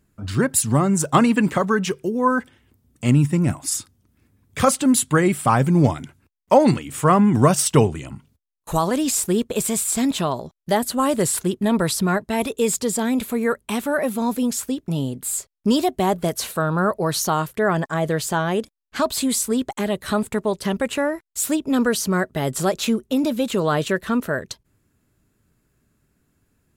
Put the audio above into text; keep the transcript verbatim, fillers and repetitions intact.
drips, runs, uneven coverage, or anything else. Custom Spray five in one. Only from Rust-Oleum. Quality sleep is essential. That's why the Sleep Number Smart Bed is designed for your ever-evolving sleep needs. Need a bed that's firmer or softer on either side? Helps you sleep at a comfortable temperature? Sleep Number Smart Beds let you individualize your comfort.